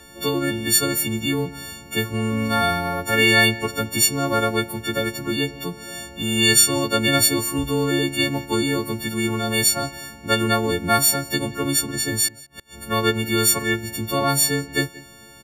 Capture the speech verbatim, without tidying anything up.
Todo el piso definitivo, que es una tarea importantísima para poder completar este proyecto, y eso también ha sido fruto de que hemos podido constituir una mesa, darle una gobernanza a este compromiso presencia, que nos ha permitido desarrollar distintos avances de